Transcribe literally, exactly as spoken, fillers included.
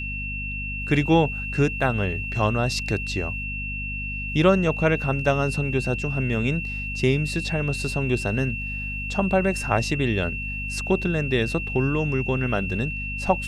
그리고 그 땅을 변화시켰지요. 이런 역할을 감당한 선교사 중 한 명인 제임스 찰머스 선교사는 천팔백사십일 년 스코틀랜드에서 돌로 물건을 만드는 석쇠